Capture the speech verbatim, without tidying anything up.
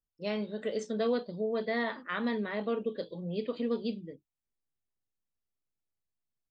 يعني فاكرة اسمه دوت، هو ده عمل معاه برضو، كانت أغنيته حلوة جدا.